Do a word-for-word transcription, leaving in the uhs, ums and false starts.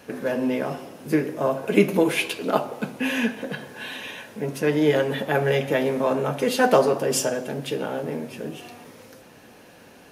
venni a, a ritmust. Na. Úgyhogy ilyen emlékeim vannak, és hát azóta is szeretem csinálni. Úgyhogy